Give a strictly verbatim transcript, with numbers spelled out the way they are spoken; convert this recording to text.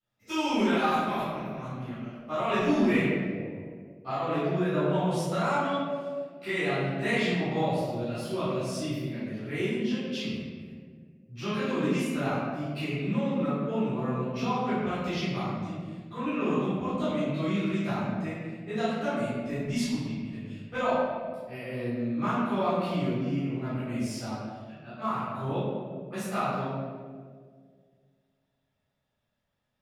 Dura! Mamma mia, parole dure, parole dure da un uomo strano che al decimo posto della sua classifica del range ci mette: giocatori distratti che non onorano gioco e partecipanti con il loro comportamento irritante ed altamente discutibile. Però, ehm, manco anch'io di una premessa. Ehm, Marco è stato